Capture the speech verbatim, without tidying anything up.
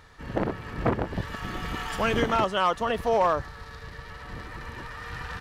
twenty-three miles an hour, twenty-four.